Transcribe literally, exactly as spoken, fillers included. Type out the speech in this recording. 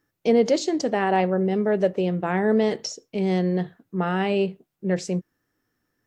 In addition to that, I remember that the environment in my nursing